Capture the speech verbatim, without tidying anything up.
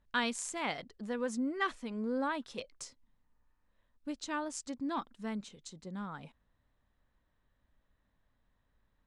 I said there was nothing like it, which Alice did not venture to deny.